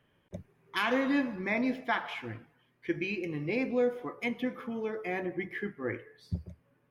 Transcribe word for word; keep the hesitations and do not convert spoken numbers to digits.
Additive manufacturing could be an enabler for intercooler and recuperators.